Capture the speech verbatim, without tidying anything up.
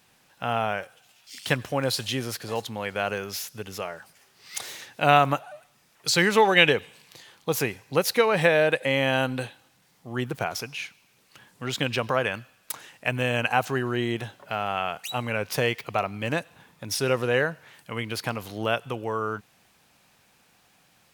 uh, can point us to Jesus, because ultimately that is the desire. Um, so here's what we're going to do. Let's see. Let's go ahead and read the passage. We're just going to jump right in. And then after we read, uh, I'm going to take about a minute and sit over there, and we can just kind of let the word